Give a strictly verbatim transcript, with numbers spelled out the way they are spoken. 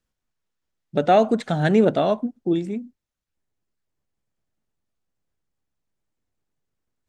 बताओ, कुछ कहानी बताओ अपने स्कूल की।